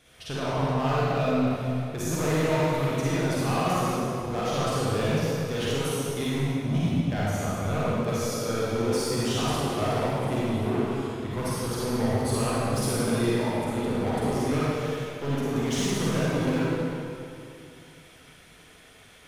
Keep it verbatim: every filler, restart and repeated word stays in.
Ich stelle auch nochmal, ähm, es ist aber eben auch die Qualität des Mars, Landschaftsmodell, der stürzt eben nie ernsthaft. Ne? Und das äh, so ist den Schafsvertrag auch auf dem Niveau, die Konzentration auch zu halten, bis wir dann eben auch für die Worte und die Geschichte von